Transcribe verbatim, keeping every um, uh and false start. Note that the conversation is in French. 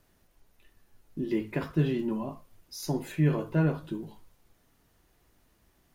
Les Carthaginois s'enfuirent à leur tour.